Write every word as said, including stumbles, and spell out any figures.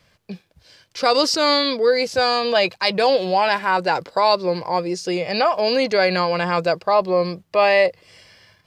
troublesome, worrisome. Like, I don't want to have that problem, obviously. And not only do I not want to have that problem, but